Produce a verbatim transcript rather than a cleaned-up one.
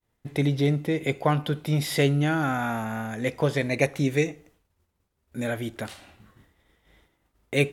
intelligente e quanto ti insegna le cose negative nella vita. E